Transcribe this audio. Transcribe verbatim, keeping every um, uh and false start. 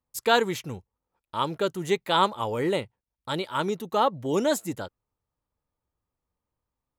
नमस्कार विष्णू, आमकां तुजें काम आवडलें आनी आमी तुका बोनस दितात.